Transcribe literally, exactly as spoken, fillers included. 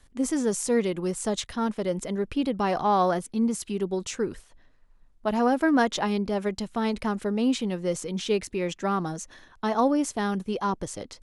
This is asserted with such confidence and repeated by all as indisputable truth. But however much I endeavored to find confirmation of this in Shakespeare's dramas, I always found the opposite.